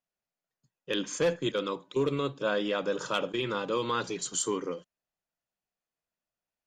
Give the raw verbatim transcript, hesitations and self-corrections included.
El céfiro nocturno traía del jardín aromas y susurros.